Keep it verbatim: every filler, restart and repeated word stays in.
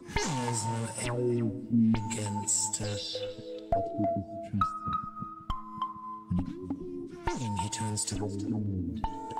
There's no aim against it. But he distrusts him. He turns to the